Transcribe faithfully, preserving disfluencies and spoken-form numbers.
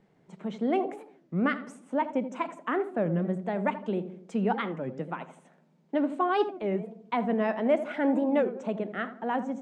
to push links, maps, selected text and phone numbers directly to your Android device. Number five is Evernote, and this handy note-taking app allows you to